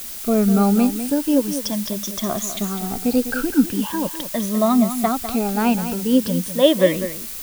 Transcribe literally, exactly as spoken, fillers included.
For a moment, Sylvia was tempted to tell Estrada that it couldn't be helped as long as South Carolina believed in slavery.